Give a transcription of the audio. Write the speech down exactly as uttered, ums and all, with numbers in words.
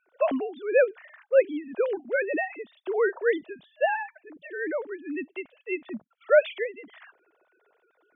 fumbles without, like he's don't run at a historic rates of sacks and turnovers, and it's it's it's frustrating.